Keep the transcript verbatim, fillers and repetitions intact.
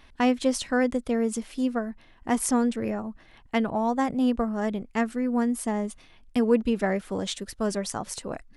I have just heard that there is a fever at Sondrio, and all that neighborhood and everyone says it would be very foolish to expose ourselves to it.